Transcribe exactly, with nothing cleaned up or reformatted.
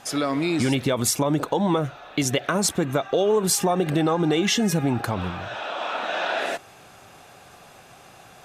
Unity of Islamic Ummah is the aspect that all of Islamic denominations have in common.